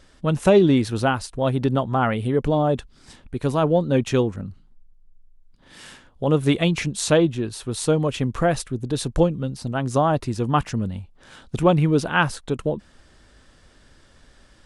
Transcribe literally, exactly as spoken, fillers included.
When Thales was asked why he did not marry, he replied, "Because I want no children." One of the ancient sages was so much impressed with the disappointments and anxieties of matrimony that when he was asked at what